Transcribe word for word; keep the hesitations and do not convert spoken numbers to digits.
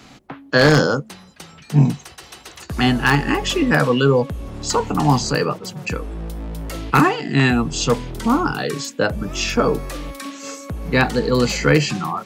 up. And I actually have a little something I want to say about this Machoke. I am surprised that Machoke got the illustration art